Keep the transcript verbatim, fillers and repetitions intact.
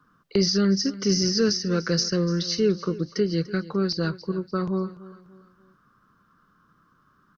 Izo nzitizi zose bagasaba urukiko gutegeka ko zakurwaho.